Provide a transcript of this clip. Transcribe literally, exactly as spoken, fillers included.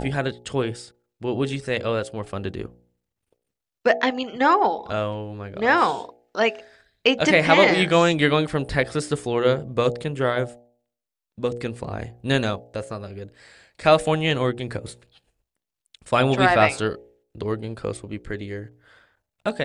If you had a choice, what would you say? Oh, that's more fun to do. But I mean, no. Oh my gosh. No, like it okay, depends. Okay, how about you going? You're going from Texas to Florida. Both can drive. Both can fly. No, no, that's not that good. California and Oregon coast. Flying will Driving. be faster. The Oregon coast will be prettier. Okay.